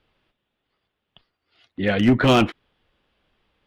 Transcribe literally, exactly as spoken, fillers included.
Yeah, UConn